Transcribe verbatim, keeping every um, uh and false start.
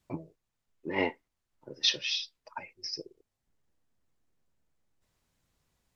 もうね、あれでしょうし、大変ですよね。